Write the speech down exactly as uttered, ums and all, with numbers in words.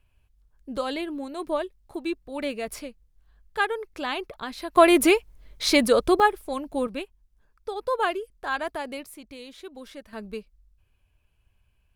দলের মনোবল খুবই পড়ে গেছে কারণ ক্লায়েন্ট আশা করে যে সে যতবার ফোন করবে ততবারই তারা তাদের সিটে এসে বসে থাকবে।